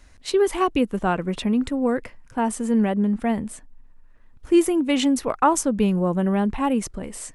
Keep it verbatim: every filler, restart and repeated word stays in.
She was happy at the thought of returning to work, classes, and Redmond friends. Pleasing visions were also being woven around Patty's place.